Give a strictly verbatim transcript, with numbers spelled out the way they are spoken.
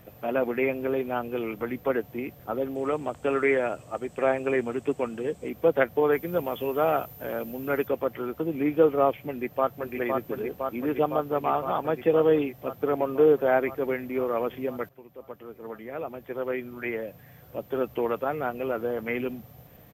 பல விடயங்களை நாங்கள் வெளிப்படுத்தி அதன் மூலம் மக்களுடைய அபிப்பிராயங்களை எடுத்துக்கொண்டு இப்ப தற்போதைக்கு இந்த மசோதா முன்னெடுக்கப்பட்டிருக்கிறது. லீகல் டிராஃப்ட்மென்ட் டிபார்ட்மெண்ட்ல இருக்குது. இது சம்பந்தமாக அமைச்சரவை பத்திரம் ஒன்று தயாரிக்க வேண்டிய ஒரு அவசியம் வற்புறுத்தப்பட்டிருக்கிறபடியால் அமைச்சரவையினுடைய பத்திரத்தோடு தான் நாங்கள் அதை மேலும்